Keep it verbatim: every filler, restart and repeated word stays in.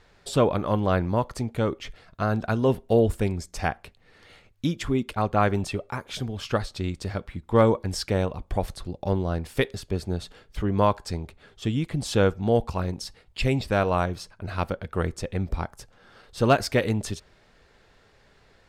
also an online marketing coach, and I love all things tech. Each week, I'll dive into actionable strategy to help you grow and scale a profitable online fitness business through marketing so you can serve more clients, change their lives, and have a greater impact. So let's get into